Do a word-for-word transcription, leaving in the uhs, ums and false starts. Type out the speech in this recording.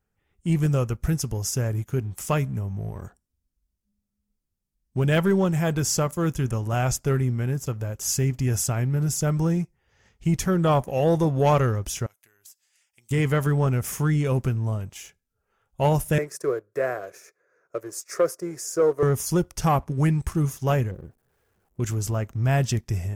even though the principal said he couldn't fight no more. When everyone had to suffer through the last thirty minutes of that safety assignment assembly, he turned off all the water obstructors and gave everyone a free open lunch. All thanks to a dash of his trusty silver flip-top windproof lighter, which was like magic to him